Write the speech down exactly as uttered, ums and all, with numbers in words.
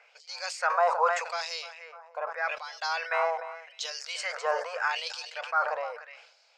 आरती का समय हो चुका है, कृपया पंडाल में जल्दी से जल्दी आने की कृपा करें।